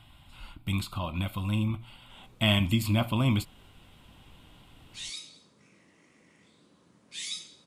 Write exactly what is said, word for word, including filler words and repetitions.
beings called Nephilim. And these Nephilim is